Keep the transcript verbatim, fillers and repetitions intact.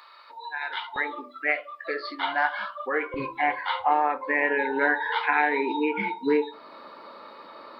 How to bring it back, cause you're not working at all. Better learn how to hit with